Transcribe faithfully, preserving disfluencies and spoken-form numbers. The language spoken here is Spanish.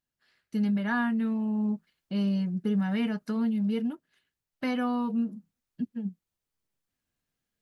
Tienen verano, eh, primavera, otoño, invierno, pero mm, ujú,